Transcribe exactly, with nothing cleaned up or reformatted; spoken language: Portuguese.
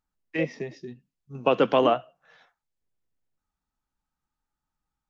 Sim, sim, sim. Bota para lá.